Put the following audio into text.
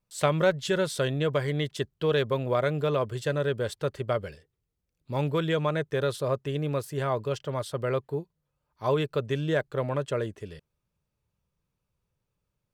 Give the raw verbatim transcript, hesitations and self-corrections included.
ସାମ୍ରାଜ୍ୟର ସୈନ୍ୟବାହିନୀ ଚିତ୍ତୋର୍ ଏବଂ ୱାରଙ୍ଗଲ୍ ଅଭିଯାନରେ ବ୍ୟସ୍ତ ଥିବାବେଳେ, ମଙ୍ଗୋଲୀୟମାନେ ତେରଶହ ତିନି ମସିହା ଅଗଷ୍ଟ ମାସ ବେଳକୁ ଆଉ ଏକ ଦିଲ୍ଲୀ ଆକ୍ରମଣ ଚଳେଇଥିଲେ ।